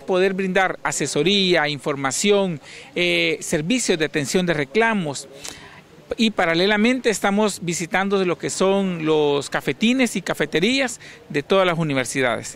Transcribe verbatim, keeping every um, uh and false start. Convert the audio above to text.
Poder brindar asesoría, información, eh, servicios de atención de reclamos. Y paralelamente estamos visitando lo que son los cafetines y cafeterías de todas las universidades.